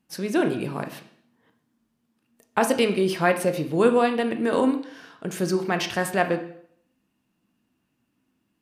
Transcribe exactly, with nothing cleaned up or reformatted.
sowieso nie geholfen. Außerdem gehe ich heute sehr viel wohlwollender mit mir um und versuche mein Stresslevel